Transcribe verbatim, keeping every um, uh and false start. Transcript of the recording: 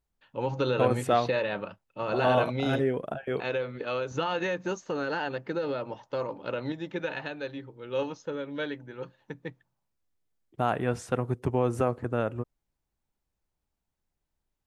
او افضل ارميه في اوسعه. الشارع بقى، اه لا اه ارميه. ايوه ايوه. ارمي اوزعه ديت يا اسطى، انا لا انا كده بقى محترم، ارميه دي كده اهانه ليهم، اللي هو بص انا الملك دلوقتي. لا يس، انا كنت بوزعه كده.